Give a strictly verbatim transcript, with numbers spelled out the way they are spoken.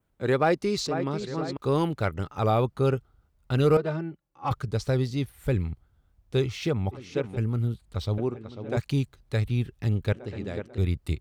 رٮ۪وٲیتی سینماہَس منٛز کٲم کرنہٕ علاوٕ کٔر انیرودھاہن اکھ دستاویزی فلم تہٕ شےٚ مختصر فلمن ہٕنٛز تصور، تحقیق، تحریر، اینکر تہٕ ہدایت کٲری تہِ۔